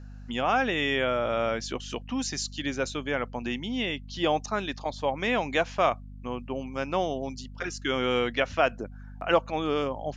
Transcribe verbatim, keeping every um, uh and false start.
Miral et euh, sur, surtout c'est ce qui les a sauvés à la pandémie et qui est en train de les transformer en GAFA, dont maintenant on dit presque euh, GAFAD. Alors qu'en euh, en